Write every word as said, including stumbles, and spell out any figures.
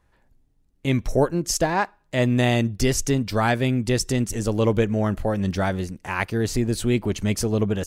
important stat. And then distant driving distance is a little bit more important than driving accuracy this week, which makes a little bit of